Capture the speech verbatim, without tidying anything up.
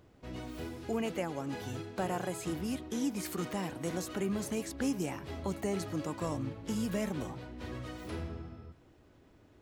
Únete a Wanki para recibir y disfrutar de los premios de Expedia, hotels punto com y Verbo.